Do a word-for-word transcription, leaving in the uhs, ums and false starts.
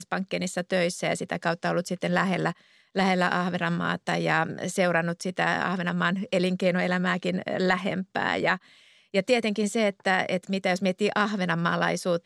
Spankenissa töissä ja sitä kautta ollut sitten lähellä, lähellä Ahvenanmaata ja seurannut sitä Ahvenanmaan elinkeinoelämääkin lähempää. Ja, ja tietenkin se, että, että mitä jos miettii ahvenanmaalaisuutta,